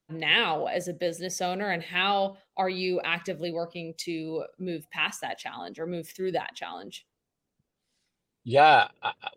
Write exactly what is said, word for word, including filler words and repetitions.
now as a business owner, and how are you actively working to move past that challenge or move through that challenge? Yeah,